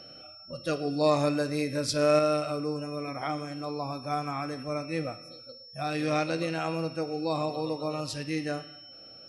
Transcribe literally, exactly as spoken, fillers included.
واتقوا الله الذي تساءلون والأرحام إن الله كان عليكم رقيبا يا أيها الذين آمنوا اتقوا الله وقولوا قولا سديدا